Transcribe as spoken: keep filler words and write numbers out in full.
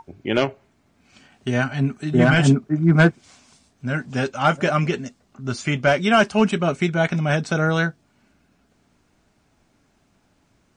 you know? Yeah, and you yeah, mentioned and you mentioned that I've got I'm getting this feedback. You know, I told you about feedback into my headset earlier.